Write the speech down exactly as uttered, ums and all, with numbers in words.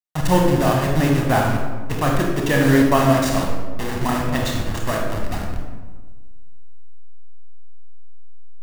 I told him that I had made a vow. If I took the General by myself, it was my intention to strike the plan.